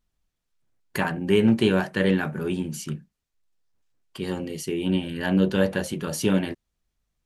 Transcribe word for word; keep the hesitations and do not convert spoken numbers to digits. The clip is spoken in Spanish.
candente va a estar en la provincia, que es donde se viene dando toda esta situación.